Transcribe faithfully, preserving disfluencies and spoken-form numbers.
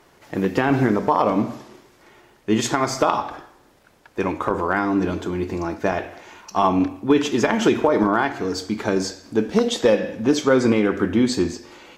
And then down here in the bottom, they just kind of stop. They don't curve around, they don't do anything like that. Um, which is actually quite miraculous, because the pitch that this resonator produces